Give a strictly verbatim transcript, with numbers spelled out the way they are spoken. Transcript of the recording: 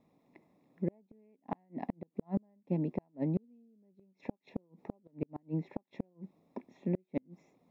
Graduate and unemployment can become a newly emerging structural problem demanding structural solutions.